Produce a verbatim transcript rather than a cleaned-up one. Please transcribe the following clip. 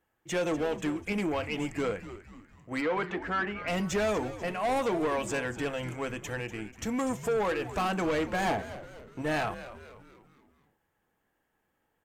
Each other won't do anyone any good. We owe it to Curdy and Joe and all the worlds that are dealing with eternity to move forward and find a way back. Now.